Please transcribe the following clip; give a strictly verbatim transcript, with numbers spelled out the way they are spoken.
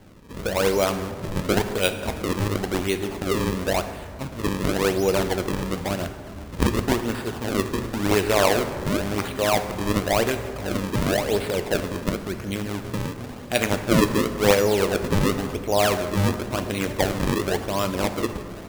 So um, bought a couple over here. This is by more award under the minor. The business is now fifty years old, and we strive to be innovative and also contribute to the community. Having a board where all of the players of the company have gone through their time in office